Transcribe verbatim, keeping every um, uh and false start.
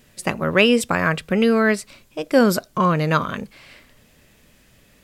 that were raised by entrepreneurs. It goes on and on.